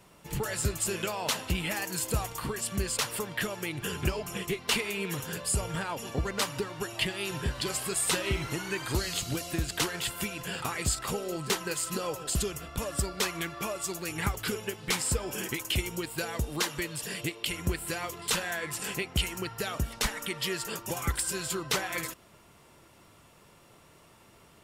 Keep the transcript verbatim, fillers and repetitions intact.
Presents at all, he hadn't stopped Christmas from coming. Nope, it came somehow or another. It came just the same. And the Grinch with his Grinch feet ice cold in the snow stood puzzling and puzzling. How could it be so? It came without ribbons, it came without tags, it came without packages, boxes or bags.